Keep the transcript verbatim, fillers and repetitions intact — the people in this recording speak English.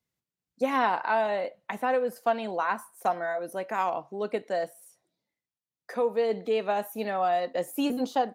Yeah, uh, I thought it was funny last summer. I was like, "Oh, look at this. COVID gave us, you know, a a season shut